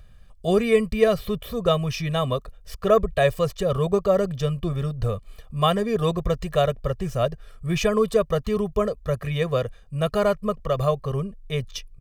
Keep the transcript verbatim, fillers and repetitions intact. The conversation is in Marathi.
ओरिएंटिया सुत्सुगामुशी नामक स्क्रब टायफसच्या रोगकारक जंतूविरुद्ध मानवी रोगप्रतिकारक प्रतिसाद विषाणूच्या प्रतिरूपण प्रक्रियेवर नकारात्मक प्रभाव करून एच.